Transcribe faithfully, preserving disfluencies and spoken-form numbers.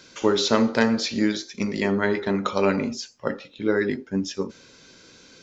were sometimes used in the American colonies, particularly Pennsylvania.